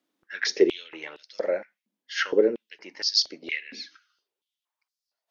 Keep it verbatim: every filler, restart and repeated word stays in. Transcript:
A l'exterior i en la torre s'obren petites espitlleres.